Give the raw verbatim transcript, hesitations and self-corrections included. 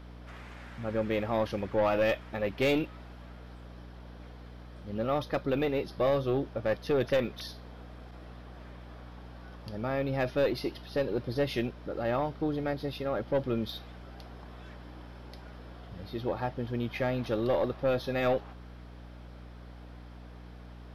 Maybe I'm being harsh on Maguire there. And again, in the last couple of minutes, Basel have had two attempts. They may only have thirty-six percent of the possession, but they are causing Manchester United problems. This is what happens when you change a lot of the personnel.